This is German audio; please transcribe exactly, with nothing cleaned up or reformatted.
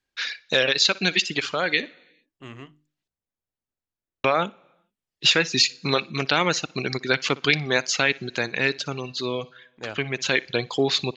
Äh, ich habe eine wichtige Frage. Mhm. War, ich weiß nicht, man, man damals hat man immer gesagt, verbring mehr Zeit mit deinen Eltern und so, ja. verbring mehr Zeit mit deinen Großmutter